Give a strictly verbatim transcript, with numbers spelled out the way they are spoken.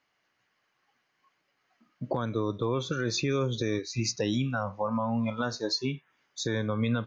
Cuando dos residuos de cisteína forman un enlace así, se denomina